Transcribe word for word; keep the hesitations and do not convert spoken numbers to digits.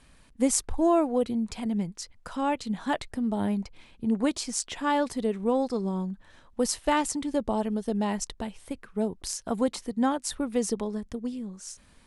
This poor wooden tenement, cart and hut combined, in which his childhood had rolled along, was fastened to the bottom of the mast by thick ropes, of which the knots were visible at the wheels.